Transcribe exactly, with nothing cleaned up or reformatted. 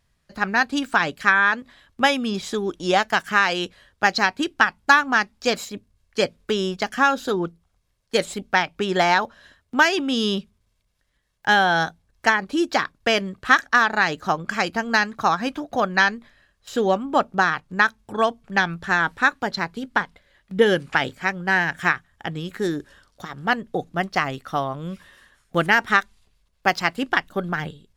ทำหน้าที่ฝ่ายค้านไม่มีซูเอียกับใครประชาธิปัตย์ตั้งมาเจ็ดสิบเจ็ดปีจะเข้าสู่เจ็ดสิบแปดปีแล้วไม่มีเอ่อการที่จะเป็นพรรคอะไรของใครทั้งนั้นขอให้ทุกคนนั้นสวมบทบาทนักรบนำพาพรรคประชาธิปัตย์เดินไปข้างหน้าค่ะอันนี้คือความมั่นอกมั่นใจของหัวหน้าพรรคประชาธิปัตย์คนใหม่